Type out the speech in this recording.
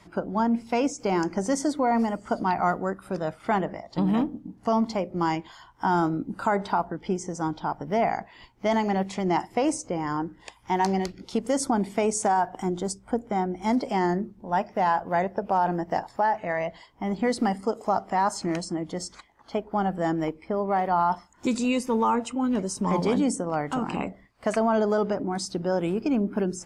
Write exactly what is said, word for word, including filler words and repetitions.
Put one face down, because this is where I'm going to put my artwork for the front of it. I'm mm-hmm. going to foam tape my um, card topper pieces on top of there. Then I'm going to turn that face down, and I'm going to keep this one face up and just put them end to end like that, right at the bottom at that flat area. And here's my flip-flop fasteners, and I just take one of them. They peel right off. Did you use the large one or the small one? I did use the large one. Okay. Because I wanted a little bit more stability. You can even put them